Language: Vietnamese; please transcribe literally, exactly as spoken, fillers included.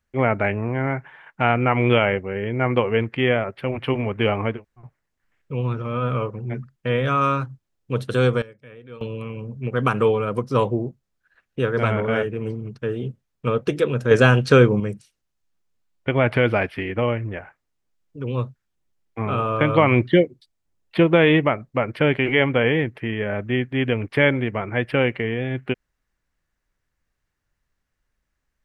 Tức là đánh à, năm người với năm đội bên kia trông chung một đường thôi đúng không? Đúng rồi, nó ở cái ờ, một trò chơi về cái đường, một cái bản đồ là vực dò hú. Thì ở cái Ờ, bản đồ ờ, này thì mình thấy nó tiết kiệm được thời gian chơi của mình. tức là chơi giải trí thôi nhỉ? Đúng rồi. Ừ. Ờ, Thế còn trước trước đây ý, bạn bạn chơi cái game đấy thì à, đi đi đường trên thì bạn hay chơi cái